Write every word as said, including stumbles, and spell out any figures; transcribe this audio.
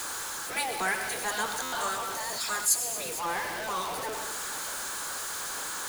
Greenberg developed along the Hudson River along the